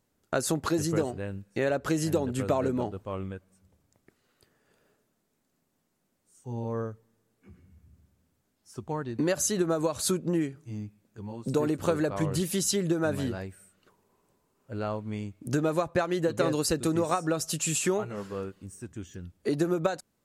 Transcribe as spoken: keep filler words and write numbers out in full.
à son président et à la présidente du Parlement. Merci de m'avoir soutenu dans l'épreuve la plus difficile de ma vie, de m'avoir permis d'atteindre cette honorable institution et de me battre